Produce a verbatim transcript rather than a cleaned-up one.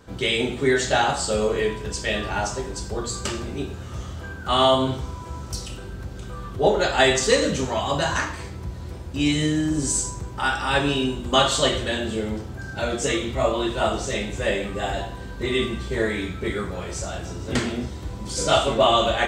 gay and queer staff, so it, it's fantastic. It supports the community. Um, what would I, I'd say the drawback is, I, I mean, much like the men's room, I would say you probably found the same thing, that they didn't carry bigger boy sizes. I mean, mm-hmm. stuff above